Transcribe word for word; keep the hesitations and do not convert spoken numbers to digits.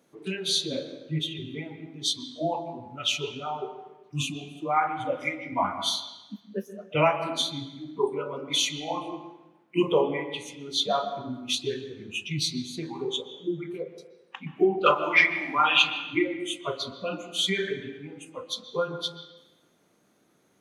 Importância deste evento, desse encontro nacional dos usuários da Rede Mais. Trata-se de um programa ambicioso, totalmente financiado pelo Ministério da Justiça e Segurança Pública, e conta hoje com mais de quinhentos participantes, cerca de quinhentos participantes,